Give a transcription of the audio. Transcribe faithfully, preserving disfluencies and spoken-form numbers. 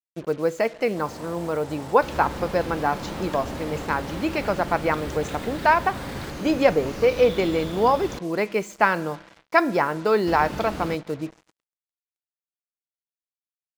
cinque due sette il nostro numero di WhatsApp per mandarci i vostri messaggi. Di che cosa parliamo in questa puntata? Di diabete e delle nuove cure che stanno cambiando il trattamento di